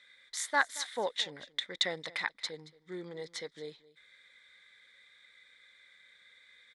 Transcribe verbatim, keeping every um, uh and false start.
"That's fortunate," returned the captain, ruminatively.